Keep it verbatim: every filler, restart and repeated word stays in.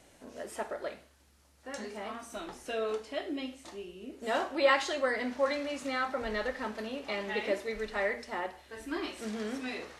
separately. That is okay. Awesome. So Ted makes these. No, we actually, we're importing these now from another company, and okay. because we retired Ted. That's nice. Mm-hmm. Smooth.